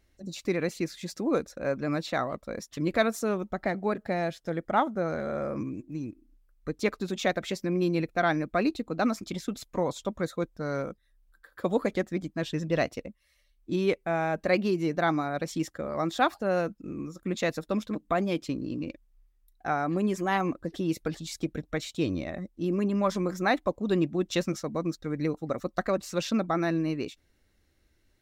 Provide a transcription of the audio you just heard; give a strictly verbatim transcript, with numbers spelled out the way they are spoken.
Эти четыре России существуют для начала. То есть, мне кажется, вот такая горькая, что ли, правда. Те, кто изучает общественное мнение, электоральную политику, да, нас интересует спрос, что происходит, кого хотят видеть наши избиратели. И э, трагедия, драма российского ландшафта заключается в том, что мы понятия не имеем. Э, мы не знаем, какие есть политические предпочтения, и мы не можем их знать, покуда не будет честных, свободных, справедливых выборов. Вот такая вот совершенно банальная вещь.